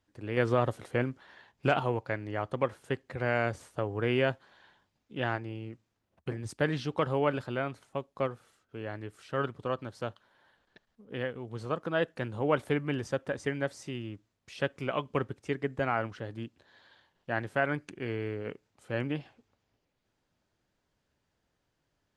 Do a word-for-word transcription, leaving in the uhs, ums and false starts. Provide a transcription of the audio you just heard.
اللي هي ظاهرة في الفيلم. لا، هو كان يعتبر فكرة ثورية يعني. بالنسبة لي الجوكر هو اللي خلانا نفكر في يعني في شر البطولات نفسها. وذا دارك نايت كان هو الفيلم اللي ساب تأثير نفسي بشكل أكبر بكتير جدا على المشاهدين. يعني فعلا ك- إيه، فاهمني.